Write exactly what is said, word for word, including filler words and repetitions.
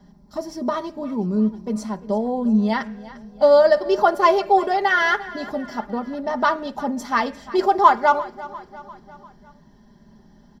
เขาจะซื้อบ้านให้กูอยู่มึงเป็นชาโต้เงี้ยเออแล้วก็มีคนใช้ให้กูด้วยนะมีคนขับรถมีแม่บ้านมีคนใช้มีคนถอดรอง